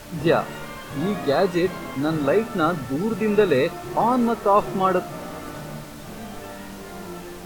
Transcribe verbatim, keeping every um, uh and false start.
ನಿಜ, ಈ ಗ್ಯಾಜೆಟ್ ನನ್ನ ಲೈಟ್ನ ದೂರದಿಂದಲೇ ಆನ್ ಮತ್ತು ಆಫ್ ಮಾಡುತ್ತೆ.